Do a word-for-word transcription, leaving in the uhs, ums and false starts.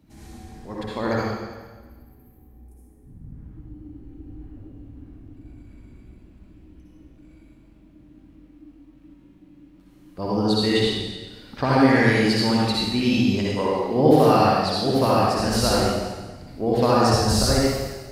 Watford. Bubble's vision. Primary is going to be wolf eyes, wolf eyes in the sight. Wolf eyes in the sight.